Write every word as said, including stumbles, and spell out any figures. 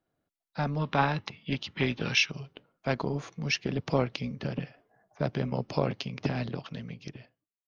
اما بعد یکی پیدا شد و گفت مشکل پارکینگ داره و به ما پارکینگ تعلق نمیگیره.